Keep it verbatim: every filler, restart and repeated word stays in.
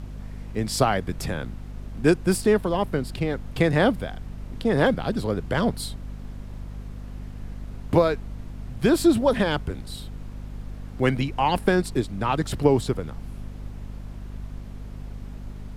inside the ten. This, this Stanford offense can't can't have that. Can't have that. I just let it bounce. But this is what happens when the offense is not explosive enough.